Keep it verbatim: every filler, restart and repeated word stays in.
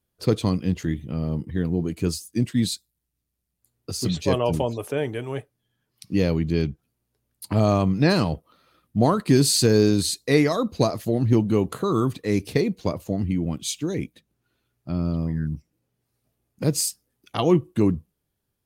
touch on entry um, here in a little bit, because entry's a subjective. We spun off on the thing, didn't we? Yeah, we did. Um, now, Marcus says A R platform, he'll go curved. A K platform, he wants straight. Um, that's, I would go